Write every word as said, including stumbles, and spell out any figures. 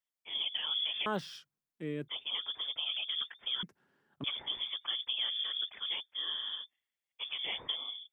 ממש